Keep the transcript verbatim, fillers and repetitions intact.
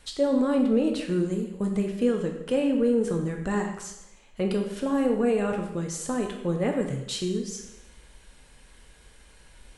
They'll mind me truly when they feel the gay wings on their backs and can fly away out of my sight whenever they choose.